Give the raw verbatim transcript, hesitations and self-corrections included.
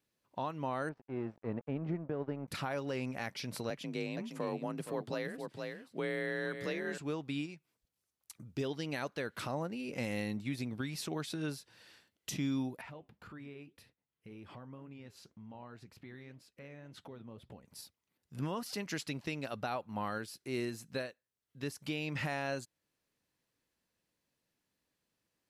On Mars is an engine-building, tile-laying action selection game action for game one to four, players, four players, where, where players will be building out their colony and using resources to help create a harmonious Mars experience and score the most points. The most interesting thing about Mars is that this game has